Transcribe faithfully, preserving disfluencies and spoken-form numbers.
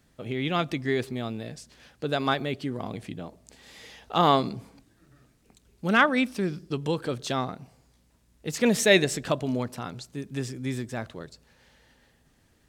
here. You don't have to agree with me on this, but that might make you wrong if you don't. Um, when I read through the book of John, it's going to say this a couple more times, th- this, these exact words.